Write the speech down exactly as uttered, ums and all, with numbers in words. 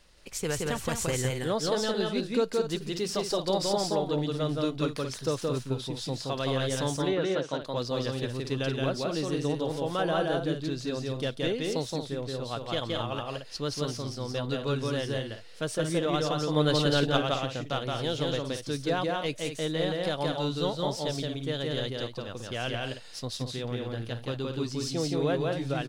Sébastien Foissel. L'ancien maire de Vuitcote, député sortant d'Ensemble en deux mille vingt-deux, Paul Christophe poursuit son travail à l'Assemblée. À cinquante-trois ans, il a fait voter la loi sur les aidants d'enfants malades, adultes et handicapés. Son suppléant sera Pierre Marle, soixante-dix ans, maire de Bolzel. Face à lui, le Rassemblement national parachute un Parisien, Jean-Baptiste Garde, ex-L R, quarante-deux ans, ancien militaire et directeur commercial. Son suppléant est d'un carquois d'opposition, Yoann Duval.